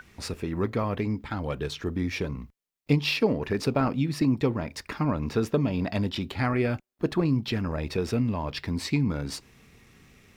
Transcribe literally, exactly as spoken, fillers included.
philosophy regarding power distribution. In short, it's about using direct current as the main energy carrier between generators and large consumers.